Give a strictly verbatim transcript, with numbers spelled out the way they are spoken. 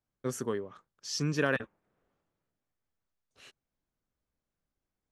すごいわ。信じられん。